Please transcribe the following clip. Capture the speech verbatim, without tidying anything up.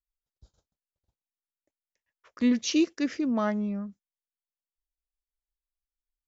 включи кофеманию